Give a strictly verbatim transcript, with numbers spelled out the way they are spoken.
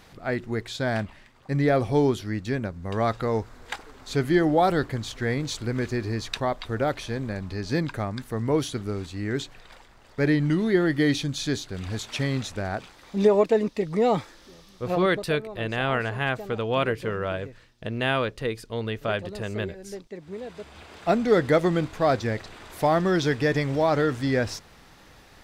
Ait Wiksan in the Al Hos region of Morocco. Severe water constraints limited his crop production and his income for most of those years, but a new irrigation system has changed that. Before it took an hour and a half for the water to arrive, and now it takes only five to ten minutes. Under a government project, farmers are getting water via